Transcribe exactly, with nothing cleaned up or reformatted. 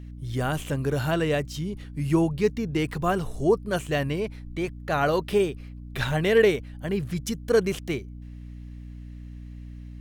या संग्रहालयाची योग्य ती देखभाल होत नसल्याने ते काळोखे, घाणेरडे आणि विचित्र दिसते.